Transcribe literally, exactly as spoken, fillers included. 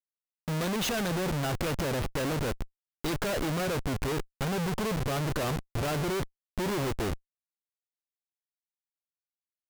मनीषानगर नाक्याच्या रस्त्यालगत एका इमारतीचे अनधिकृत बांधकाम राजरोस सुरू होते.